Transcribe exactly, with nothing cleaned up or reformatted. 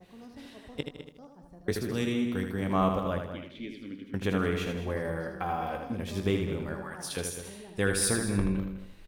Basically great grandma, but like you know, she is from a different generation where uh, you know she's a baby boomer, where it's just there are certain